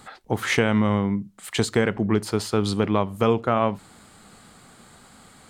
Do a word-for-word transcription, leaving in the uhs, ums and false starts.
Ovšem v České republice se vzvedla velká